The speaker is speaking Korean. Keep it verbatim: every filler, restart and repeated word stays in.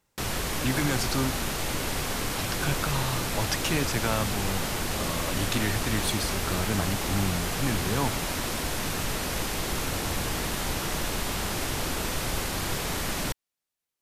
읽으면서도 어떡할까, 어떻게 제가 뭐 어, 얘기를 해드릴 수 있을까를 많이 고민했는데요.